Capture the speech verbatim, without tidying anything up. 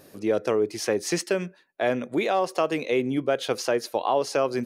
the authority site system. And we are starting a new batch of sites for ourselves in